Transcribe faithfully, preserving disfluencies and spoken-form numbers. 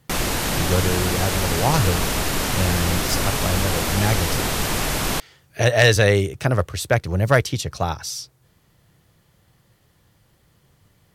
You go to Oahu, and it's up by another magnitude. As a kind of a perspective, whenever I teach a class,